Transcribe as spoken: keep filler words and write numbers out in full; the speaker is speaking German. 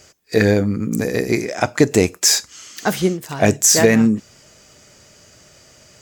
ähm, äh, abgedeckt. Auf jeden Fall. Als ja, wenn ja.